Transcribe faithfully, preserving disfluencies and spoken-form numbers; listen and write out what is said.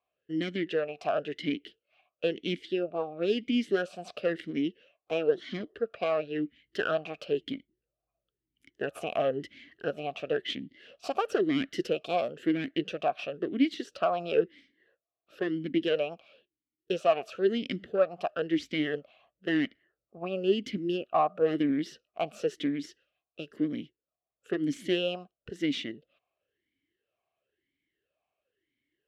another journey to undertake, and if you will read these lessons carefully, they will help prepare you to undertake it. That's the end of the introduction. So that's a lot to take in for that introduction, but what he's just telling you from the beginning is that it's really important to understand that we need to meet our brothers and sisters equally, from the same position.